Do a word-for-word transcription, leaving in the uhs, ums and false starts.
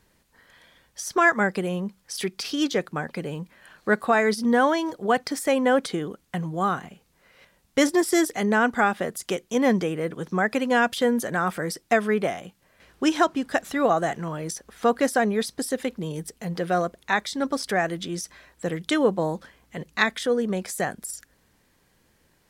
Smart marketing, strategic marketing, requires knowing what to say no to and why. Businesses and nonprofits get inundated with marketing options and offers every day. We help you cut through all that noise, focus on your specific needs, and develop actionable strategies that are doable and actually make sense.